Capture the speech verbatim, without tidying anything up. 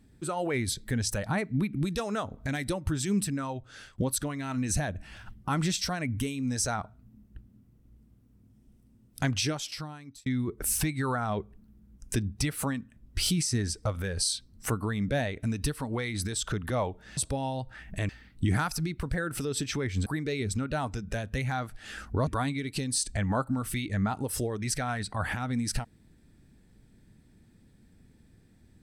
He was always going to stay. I we we don't know, and I don't presume to know what's going on in his head. I'm just trying to game this out. I'm just trying to figure out the different pieces of this for Green Bay and the different ways this could go. This ball, and you have to be prepared for those situations. Green Bay is no doubt that, that they have Brian Gutekunst and Mark Murphy and Matt LaFleur. These guys are having these conversations.